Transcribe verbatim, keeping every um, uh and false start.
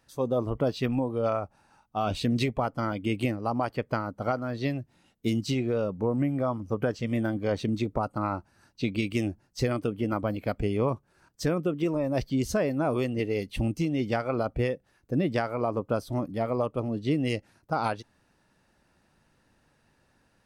소다 로타 제모가 아 심직 파타 게겐 라마 챕타 다가나진 인지가 버밍엄 로타 제미난가 심직 파타 지게긴 세랑톱지 나바니까 페요 세랑톱지는 나치 사이나 웬네레 총티네 야갈 앞에 드네 야갈 라롭타 야갈 라롭타 지네 다 아지